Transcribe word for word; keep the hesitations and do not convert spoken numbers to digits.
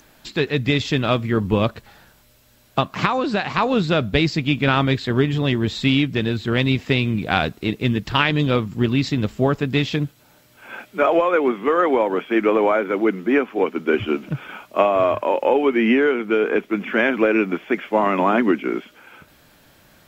edition of your book. Um, how is that? How was uh, Basic Economics originally received, and is there anything uh, in, in the timing of releasing the fourth edition? No, well, it was very well received. Otherwise, there wouldn't be a fourth edition. uh, over the years, the, it's been translated into six foreign languages.